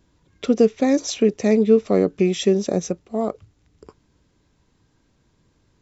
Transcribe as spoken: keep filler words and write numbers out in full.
To the fans we thank you for your patience and support